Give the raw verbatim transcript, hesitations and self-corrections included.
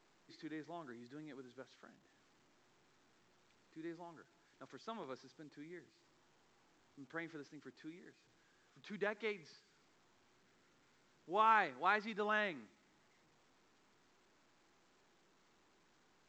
He's two days longer. He's doing it with his best friend. Two days longer. Now, for some of us, it's been two years. I've been praying for this thing for two years. For two decades. Why? Why is he delaying?